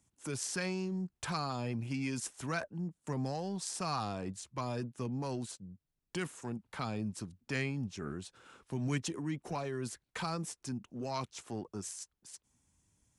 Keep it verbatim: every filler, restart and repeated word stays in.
the same time he is threatened from all sides by the most different kinds of dangers from which it requires constant watchful assistance.